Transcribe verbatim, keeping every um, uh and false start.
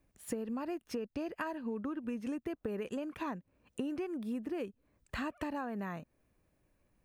ᱥᱮᱨᱢᱟ ᱨᱮ ᱪᱮᱴᱮᱨ ᱟᱨ ᱦᱩᱰᱩᱨ ᱵᱤᱡᱽᱞᱤ ᱛᱮ ᱯᱮᱨᱮᱡ ᱞᱮᱱᱠᱷᱟᱱ ᱤᱧᱨᱮᱱ ᱜᱤᱫᱽᱨᱟᱹᱭ ᱛᱷᱟᱨ ᱛᱷᱟᱨᱟᱣ ᱮᱱᱟᱭ ᱾